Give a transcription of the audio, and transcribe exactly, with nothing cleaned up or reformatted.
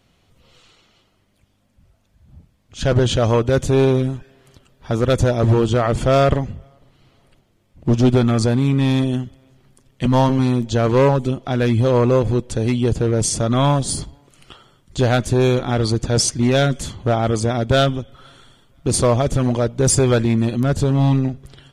شب شهادت حضرت ابو جعفر وجود نازنین امام جواد علیه آلاف التحیة و الثناست، جهت عرض تسلیت و عرض ادب به ساحت مقدس ولی نعمتمون